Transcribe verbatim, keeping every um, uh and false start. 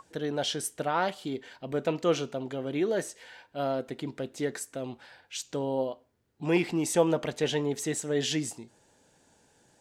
наши страхи, об этом тоже там говорилось э, таким подтекстом, что мы их несем на протяжении всей своей жизни.